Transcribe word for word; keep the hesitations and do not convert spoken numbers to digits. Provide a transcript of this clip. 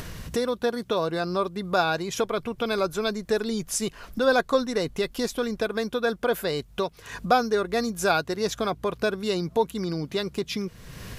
Intero territorio a nord di Bari, soprattutto nella zona di Terlizzi, dove la Coldiretti ha chiesto l'intervento del prefetto. Bande organizzate riescono a portar via in pochi minuti anche cinquanta